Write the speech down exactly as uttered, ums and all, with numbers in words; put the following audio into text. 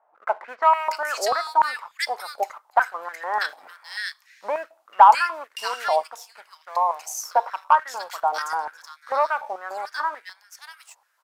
그러니까 기적을 오랫동안 겪고 겪고 겪다 보면은 내 나만이 비우는데 어떻겠어. 진짜 다 빠지는 거잖아. 그러다 보면은 사람이